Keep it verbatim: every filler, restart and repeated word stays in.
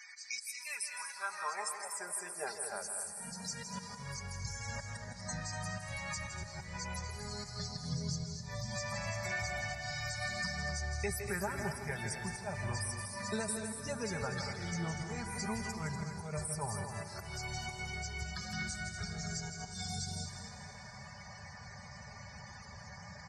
y sigue escuchando estas enseñanzas. Esperamos que al escucharlos, la semilla del Evangelio dé fruto en tu corazón.